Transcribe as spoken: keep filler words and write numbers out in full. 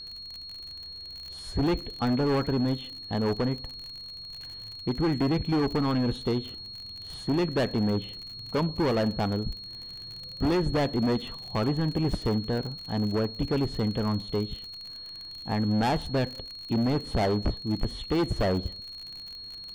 Select underwater image and open it. It will directly open on your stage. Select that image, come to Align panel, place that image horizontally center and vertically center on stage, and match that image size with the stage size.